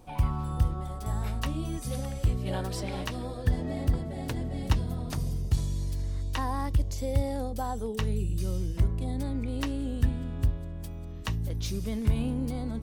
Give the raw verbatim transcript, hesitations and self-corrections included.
If you know what I'm saying. I could tell by the way you're looking at me that you've been meaning to